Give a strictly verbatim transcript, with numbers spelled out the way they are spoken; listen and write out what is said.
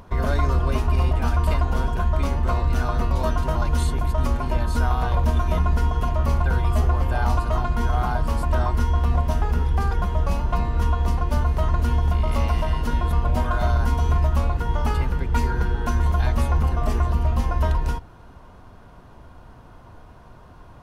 Your regular weight gauge on a Kenworth or Peterbilt, you know, it'll go up to like sixty P S I when you get thirty-four thousand on the drives and stuff. And there's more uh, temperatures, axle temperatures.